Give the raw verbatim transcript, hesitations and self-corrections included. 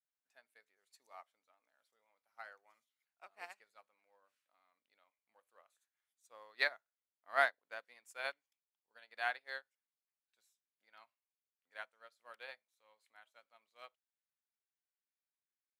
ten fifty. There's two options on there, so we went with the higher one, okay. uh, which gives out the more, um, you know, more thrust. So yeah, all right. With that being said, we're gonna get out of here. Just, you know, get out the rest of our day. So smash that thumbs up.